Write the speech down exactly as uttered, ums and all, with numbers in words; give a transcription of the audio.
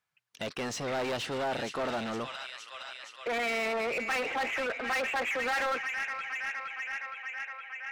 E quen se vai axudar, recórdanolo. Eh, vais, a, vais a axudar os...